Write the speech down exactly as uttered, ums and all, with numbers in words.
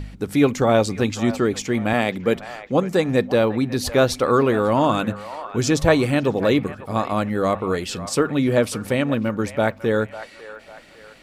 the field trials and things you do through Extreme Ag. But one thing that uh, we discussed earlier on was just how you handle the labor uh, on your operation. Certainly you have some family members back there.